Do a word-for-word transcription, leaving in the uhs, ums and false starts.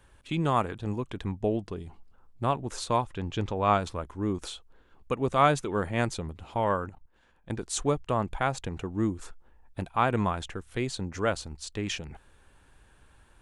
She nodded and looked at him boldly, not with soft and gentle eyes like Ruth's, but with eyes that were handsome and hard, and that swept on past him to Ruth, and itemized her face and dress and station.